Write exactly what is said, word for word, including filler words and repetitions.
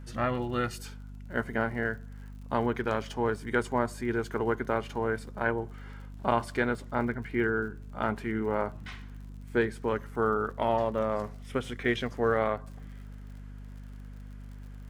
So I will list everything on here on Wicked Dodge Toys. If you guys want to see this, go to Wicked Dodge Toys. I will uh, scan this on the computer onto uh, Facebook for all the specification for uh,